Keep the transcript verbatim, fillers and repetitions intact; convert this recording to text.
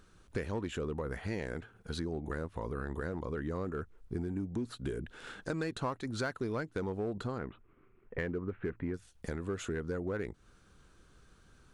They held each other by the hand, as the old grandfather and grandmother yonder in the new booths did, and they talked exactly like them of old times, and of the fiftieth anniversary of their wedding.